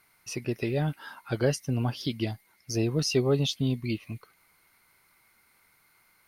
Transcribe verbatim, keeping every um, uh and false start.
секретаря Огастину Махиге за его сегодняшний брифинг.